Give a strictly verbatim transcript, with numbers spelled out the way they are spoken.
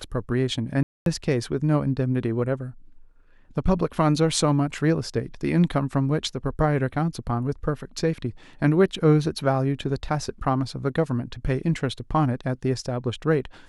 expropriation, and in this case with no indemnity whatever. The public funds are so much real estate, the income from which the proprietor counts upon with perfect safety, and which owes its value to the tacit promise of the government to pay interest upon it at the established rate,